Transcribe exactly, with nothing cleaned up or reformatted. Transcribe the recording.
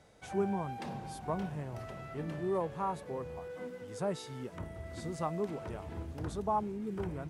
Swimmond Springhill in Euro Passport Park 比赛吸引十三个国家五十八名运动员。